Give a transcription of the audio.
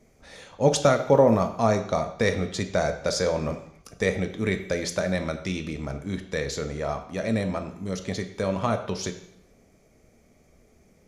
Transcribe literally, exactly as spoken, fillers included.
Onko tämä korona-aika tehnyt sitä, että se on tehnyt yrittäjistä enemmän tiiviimmän yhteisön ja, ja enemmän myöskin sitten on haettu sit